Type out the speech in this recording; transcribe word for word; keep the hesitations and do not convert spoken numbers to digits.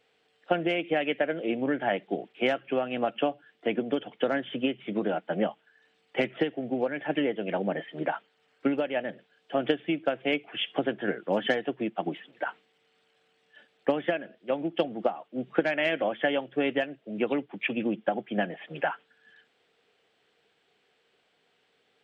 현재의 계약에 따른 의무를 다했고 계약 조항에 맞춰 대금도 적절한 시기에 지불해왔다며 대체 공급원을 찾을 예정이라고 말했습니다. 불가리아는 전체 수입 가스의 구십 퍼센트를 러시아에서 구입하고 있습니다. 러시아는 영국 정부가 우크라이나의 러시아 영토에 대한 공격을 부추기고 있다고 비난했습니다.